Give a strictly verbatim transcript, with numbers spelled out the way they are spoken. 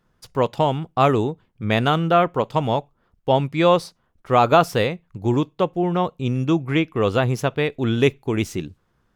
প্ৰথম আৰু Menander প্ৰথমক Pompeius ট্ৰাগাছে গুৰুত্বপূৰ্ণ ইণ্ডো-গ্ৰীক ৰজা হিচাপে উল্লেখ কৰিছিল।